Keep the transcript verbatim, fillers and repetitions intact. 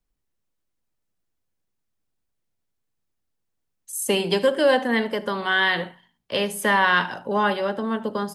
Sí, yo creo que voy a tener que tomar esa, wow, yo voy a tomar tu consejo.